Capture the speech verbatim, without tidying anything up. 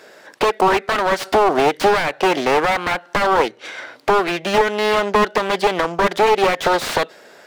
કે કોઈ પણ વસ્તુ વેચવા કે લેવા માંગતા હોય તો વિડીયોની અંદર તમે જે નંબર જોઈ રહ્યા છો